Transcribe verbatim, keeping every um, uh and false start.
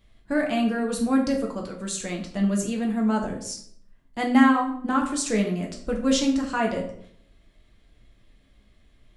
Her anger was more difficult of restraint than was even her mother's, and now, not restraining it, but wishing to hide it,